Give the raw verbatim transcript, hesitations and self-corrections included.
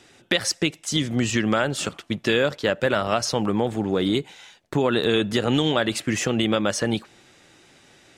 Perspective musulmane sur Twitter qui appelle un rassemblement, vous le voyez, pour euh, dire non à l'expulsion de l'imam Hassani.